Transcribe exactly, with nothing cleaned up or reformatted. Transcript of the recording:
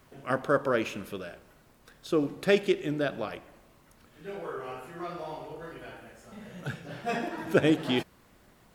our preparation for that. So take it in that light. Don't worry, Ron. If you run long, we'll bring you back next Sunday. Thank you.